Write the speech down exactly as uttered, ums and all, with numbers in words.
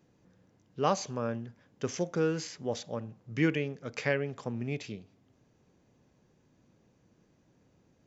last month the focus was on building a caring community